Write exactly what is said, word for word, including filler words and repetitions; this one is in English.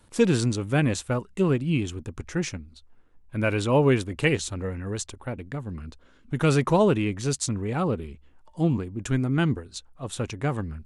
citizens of Venice felt ill at ease with the patricians, and that is always the case under an aristocratic government, because equality exists in reality only between the members of such a government.